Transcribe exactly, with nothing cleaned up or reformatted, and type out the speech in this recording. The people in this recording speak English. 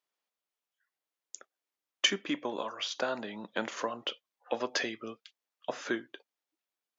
Two people are standing in front of a table of food.